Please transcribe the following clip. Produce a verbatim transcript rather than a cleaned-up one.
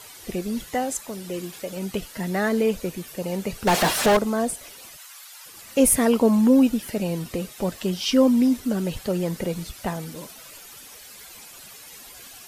entrevistas con, de diferentes canales, de diferentes plataformas. Es algo muy diferente porque yo misma me estoy entrevistando.